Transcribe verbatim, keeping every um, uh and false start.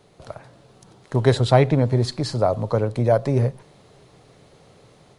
क्योंकि सोसाइटी में फिर इसकी सज़ा मुकर्रर की जाती है।